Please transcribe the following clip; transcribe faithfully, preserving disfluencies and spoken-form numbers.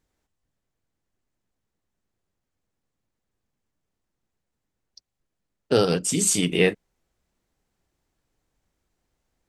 呃，几几年？